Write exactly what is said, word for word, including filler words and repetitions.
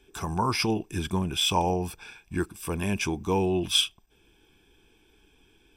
commercial is going to solve your financial goals.